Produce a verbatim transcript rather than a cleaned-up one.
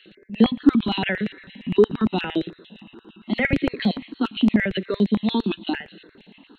milk her bladder, move her bowels, and everything else, suction her that goes along with that.